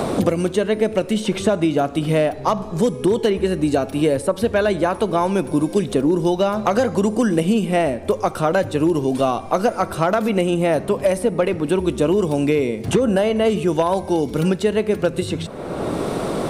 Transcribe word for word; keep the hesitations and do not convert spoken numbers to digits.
ब्रह्मचर्य के प्रति शिक्षा दी जाती है। अब वो दो तरीके से दी जाती है। सबसे पहला, या तो गांव में गुरुकुल जरूर होगा, अगर गुरुकुल नहीं है तो अखाड़ा जरूर होगा, अगर अखाड़ा भी नहीं है तो ऐसे बड़े बुजुर्ग जरूर होंगे जो नए नए युवाओं को ब्रह्मचर्य के प्रति शिक्षा